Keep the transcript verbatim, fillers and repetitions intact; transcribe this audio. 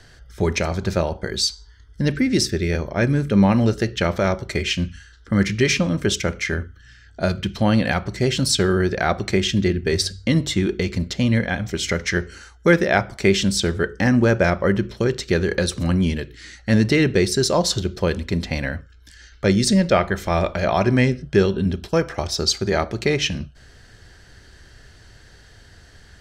for Java developers. In the previous video, I moved a monolithic Java application from a traditional infrastructure of deploying an application server, the application database, into a container infrastructure where the application server and web app are deployed together as one unit, and the database is also deployed in a container. By using a Docker file, I automated the build and deploy process for the application.